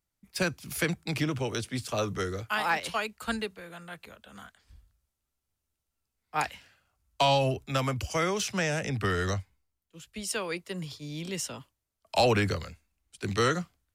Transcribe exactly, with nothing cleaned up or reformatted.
tage femten kilo på ved at spise tredive burger. Nej, jeg tror ikke kun det er burgeren, der har gjort det, nej. Nej. Og når man prøvesmager en burger... Du spiser jo ikke den hele, så. Og det gør man. Hvis det er en burger,